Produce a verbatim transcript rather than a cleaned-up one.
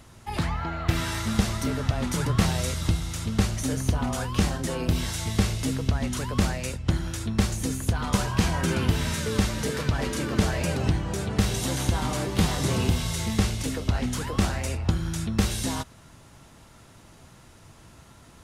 Take a bite, take a bite. It's a sour candy. Take a bite, take a bite. It's a sour candy. Take a bite, take a bite. It's a sour candy. Take a bite, take a bite.